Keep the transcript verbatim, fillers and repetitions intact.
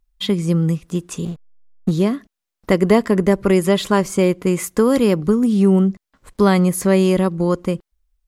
наших земных детей. Я, тогда, когда произошла вся эта история, был юн в плане своей работы